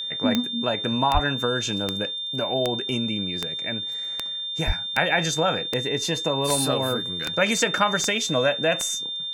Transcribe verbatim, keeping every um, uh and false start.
like like, mm-hmm. like the modern version of the the old indie music. And yeah, I, I just love it. it. It's just a little so more, like you said, conversational. That that's